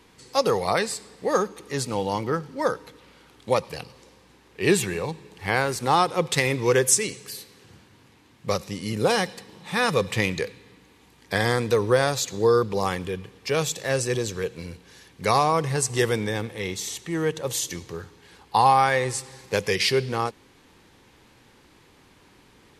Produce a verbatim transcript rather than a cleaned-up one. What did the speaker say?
Otherwise, work is no longer work. What then? Israel has not obtained what it seeks, but the elect have obtained it, and the rest were blinded, just as it is written, God has given them a spirit of stupor, eyes that they should not